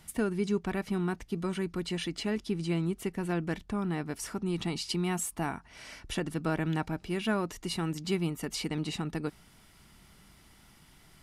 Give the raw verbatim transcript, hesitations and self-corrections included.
Odwiedził parafię Matki Bożej Pocieszycielki w dzielnicy Casalbertone we wschodniej części miasta. Przed wyborem na papieża od tysiąc dziewięćset siedemdziesiątego